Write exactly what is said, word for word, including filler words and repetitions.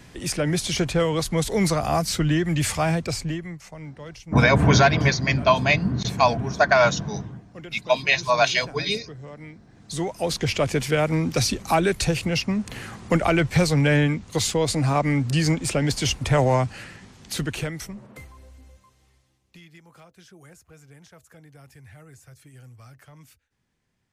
Islamistischer Terrorismus, unsere Art zu leben, die Freiheit, das Leben von Deutschen. Podeu posar-hi més menta o menys al gust de cadascú. I com més la deixeu bullir, so ausgestattet werden, dass sie alle technischen und alle personellen Ressourcen haben, diesen islamistischen Terror zu bekämpfen. Die demokratische U S-Präsidentschaftskandidatin Harris hat für ihren Wahlkampf